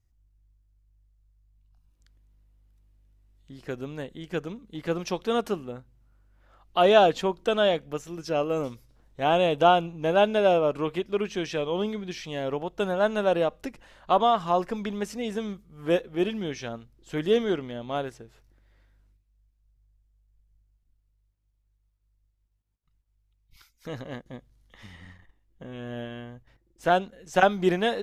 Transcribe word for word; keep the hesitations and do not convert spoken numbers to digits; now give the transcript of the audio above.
İlk adım ne? İlk adım, ilk adım çoktan atıldı. Ayağa çoktan ayak basıldı Çağla Hanım. Yani daha neler neler var. Roketler uçuyor şu an. Onun gibi düşün yani. Robotta neler neler yaptık. Ama halkın bilmesine izin ve- verilmiyor şu an. Söyleyemiyorum ya maalesef. Ee, sen sen birine